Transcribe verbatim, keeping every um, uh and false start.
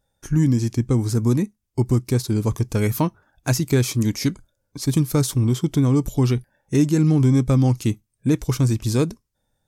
Plus n'hésitez pas à vous abonner au podcast de Voir que t'as F un, ainsi qu'à la chaîne YouTube. C'est une façon de soutenir le projet et également de ne pas manquer les prochains épisodes.